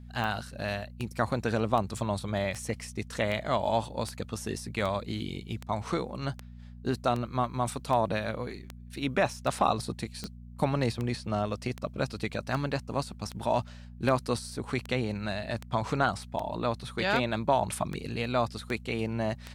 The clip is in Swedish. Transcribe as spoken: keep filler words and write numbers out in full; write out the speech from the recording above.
är eh, inte, kanske inte relevant för någon som är sextiotre år och ska precis gå i, i pension. Utan man, man får ta det, och i, i bästa fall så tycks, kommer ni som lyssnar eller tittar på detta och tycker att ja, men detta var så pass bra. Låt oss skicka in ett pensionärspar, låt oss skicka ja. in en barnfamilj, låt oss skicka in